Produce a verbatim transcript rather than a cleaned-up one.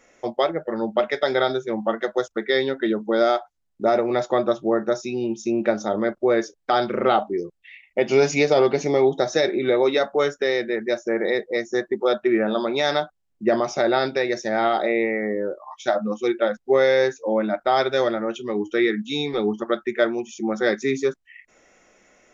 un parque, pero no un parque tan grande, sino un parque pues pequeño que yo pueda dar unas cuantas vueltas sin, sin cansarme pues tan rápido. Entonces sí es algo que sí me gusta hacer y luego ya pues de, de, de hacer e- ese tipo de actividad en la mañana, ya más adelante, ya sea, eh, o sea, dos horitas después o en la tarde o en la noche me gusta ir al gym, me gusta practicar muchísimos ejercicios